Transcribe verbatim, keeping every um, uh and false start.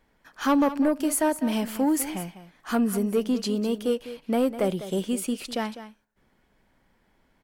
हम अपनों के साथ महफूज हैं, हम जिंदगी जीने के नए तरीके ही सीख जाएं।